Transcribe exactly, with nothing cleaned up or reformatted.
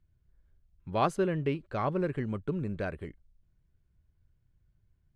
வாசலண்டை காவலர்கள் மட்டும் நின்றார்கள்.